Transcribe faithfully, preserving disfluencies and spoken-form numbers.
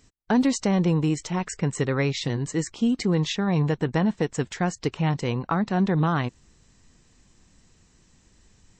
Understanding these tax considerations is key to ensuring that the benefits of trust decanting aren't undermined.